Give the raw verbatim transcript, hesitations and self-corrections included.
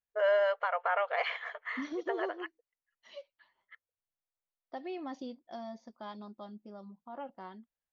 Eee, paru-paru kayak di tengah-tengah. Tapi masih, eee, suka nonton film horor kan?